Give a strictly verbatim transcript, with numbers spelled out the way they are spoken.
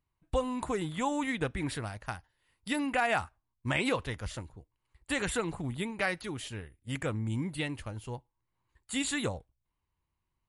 崩溃忧郁的病史来看，应该啊没有这个圣库，这个圣库应该就是一个民间传说。即使有，